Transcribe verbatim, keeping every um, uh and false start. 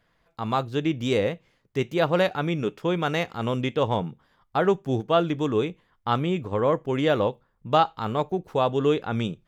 আমাক যদি দিয়ে তেতিয়াহ'লে আমি নথৈ মানে আনন্দিত হ'ম আৰু পোহপাল দিবলৈ আমি ঘৰৰ পৰিয়ালক বা আনকো খুৱাবলৈ আমি